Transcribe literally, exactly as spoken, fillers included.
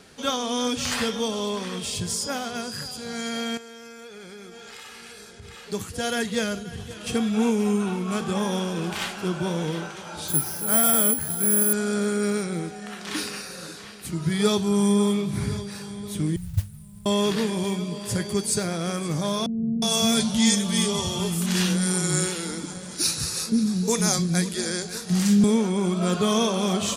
داشته باشه سخته دختر اگر که مو نداشته باشه سخته تو بیابون تو بیابون تک و تنها گیر بیافته اونم اگه مو نداشت